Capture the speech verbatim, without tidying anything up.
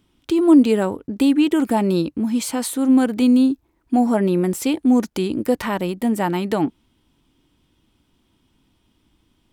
T मन्दिराव देवी दुर्गानि महिषासुरमर्दिनी महरनि मोनसे मुर्ति गोथारै दोनजानाय दं।